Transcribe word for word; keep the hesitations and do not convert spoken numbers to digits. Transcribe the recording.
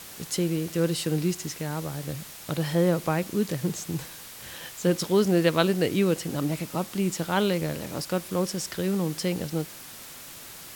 tv, det var det journalistiske arbejde, og der havde jeg jo bare ikke uddannelsen. Så jeg troede sådan lidt, jeg var lidt naiv og tænkte, jeg kan godt blive tilrettelægger, eller jeg kan også godt få lov til at skrive nogle ting og sådan noget.